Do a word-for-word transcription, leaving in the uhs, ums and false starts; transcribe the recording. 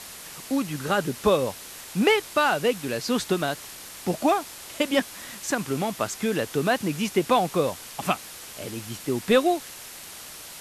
ou du gras de porc, mais pas avec de la sauce tomate. Pourquoi? Eh bien, simplement parce que la tomate n'existait pas encore. Enfin, elle existait au Pérou,